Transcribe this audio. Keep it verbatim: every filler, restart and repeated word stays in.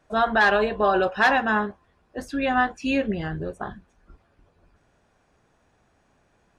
برای بال و پر من به سوی من تیر می اندازند.